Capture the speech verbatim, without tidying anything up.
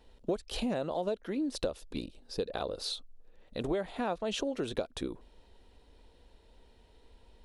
"What can all that green stuff be?" said Alice. "And where have my shoulders got to?"